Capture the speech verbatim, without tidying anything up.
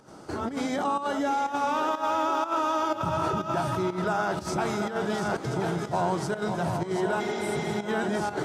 می آید دخیلک سیدی فاضل دخیلک